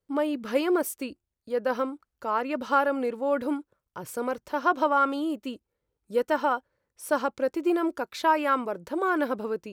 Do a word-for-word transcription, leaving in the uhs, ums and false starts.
मयि भयम् अस्ति यदहं कार्यभारं निर्वोढुम् असमर्थः भवामि इति, यतः सः प्रतिदिनं कक्षायां वर्धमानः भवति।